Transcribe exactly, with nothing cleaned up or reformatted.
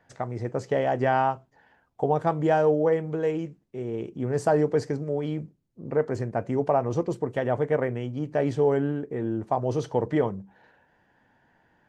camisetas que hay allá, cómo ha cambiado Wembley eh, y un estadio pues que es muy representativo para nosotros porque allá fue que René Higuita hizo el, el famoso escorpión.